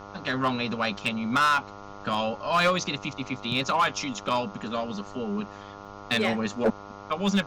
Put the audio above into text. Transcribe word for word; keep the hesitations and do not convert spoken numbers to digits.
Don't go wrong either way, can you? Mark, goal. I always get a fifty fifty answer. I choose goal because I was a forward and yeah. always was. I wasn't a